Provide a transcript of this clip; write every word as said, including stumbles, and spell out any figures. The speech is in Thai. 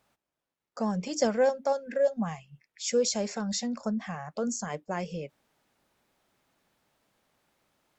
ก่อนที่จะเริ่มต้นเรื่องใหม่ช่วยใช้ฟังก์ชันค้นหาต้นสายปลายเหตุ